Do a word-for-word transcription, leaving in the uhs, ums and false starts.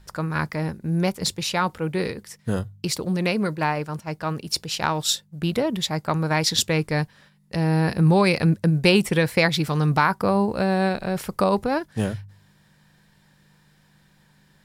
kan maken met een speciaal product, ja. is de ondernemer blij, want hij kan iets speciaals bieden. Dus hij kan bij wijze van spreken uh, een mooie, een, een betere versie van een bako uh, uh, verkopen. Ja.